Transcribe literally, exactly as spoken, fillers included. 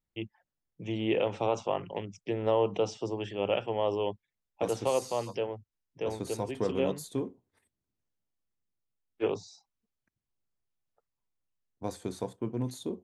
wie, wie ähm, Fahrradfahren. Und genau das versuche ich gerade. Einfach mal so, halt Was das für, Fahrradfahren S- der, was der, für der Musik Software zu lernen. benutzt du? Ja, es- Was für Software benutzt du?